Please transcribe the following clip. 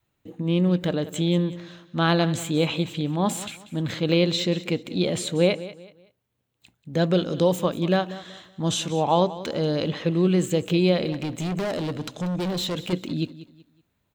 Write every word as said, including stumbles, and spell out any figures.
اتنين وتلاتين معلم سياحي في مصر من خلال شركة إي أسواق. ده بالإضافة إلى مشروعات الحلول الذكية الجديدة اللي بتقوم بها شركة إي